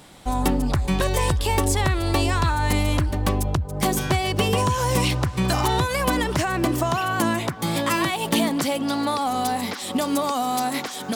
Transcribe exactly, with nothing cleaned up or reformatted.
But they can't turn me on, 'cause baby you're the only one I'm coming for. I can't take no more, no more, no